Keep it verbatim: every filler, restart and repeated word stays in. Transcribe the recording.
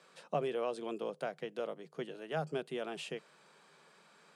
amiről azt gondolták egy darabig, hogy ez egy átmeneti jelenség.